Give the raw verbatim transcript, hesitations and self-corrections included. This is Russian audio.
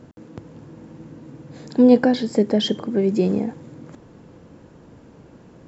мне кажется это ошибка поведения